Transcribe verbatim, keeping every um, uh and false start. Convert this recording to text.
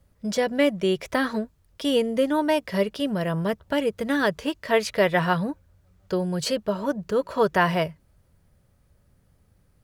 जब मैं देखता हूँ कि इन दिनों मैं घर की मरम्मत पर इतना अधिक खर्च कर रहा हूँ तो मुझे बहुत दुख होता है।